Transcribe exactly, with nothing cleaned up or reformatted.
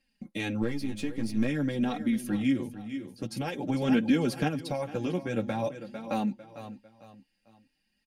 and raising chickens may or may not be for you. So tonight what we want to do is kind of talk a little bit about um,